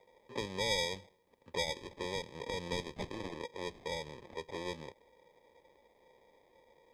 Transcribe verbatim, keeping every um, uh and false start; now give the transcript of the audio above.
they know that if they went and made a deal with, um, with the